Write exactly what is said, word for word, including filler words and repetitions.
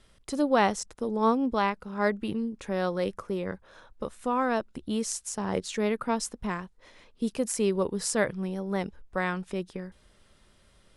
To the west, the long, black, hard-beaten trail lay clear, but far up the east side, straight across the path, he could see what was certainly a limp, brown figure.